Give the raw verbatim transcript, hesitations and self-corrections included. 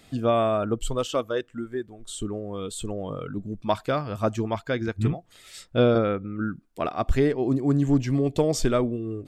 il va, l'option d'achat va être levée donc selon, euh, selon euh, le groupe Marca, Radio Marca exactement. Mmh. Euh, voilà. Après, au, au niveau du montant, c'est là où on,